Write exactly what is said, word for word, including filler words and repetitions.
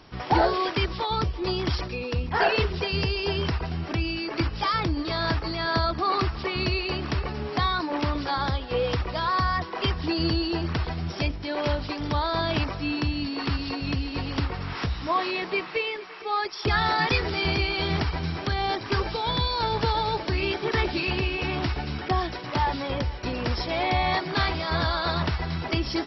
Люди посмішки, ці привітання для гостей. Там лунає казки сміх, щастя обіймає всіх. Моє дитинство чарівне, веселково виграє, казка нескінченна, те, що